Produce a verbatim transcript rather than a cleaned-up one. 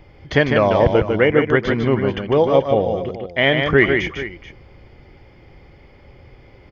Tyndall, the Greater Britain movement will uphold and preach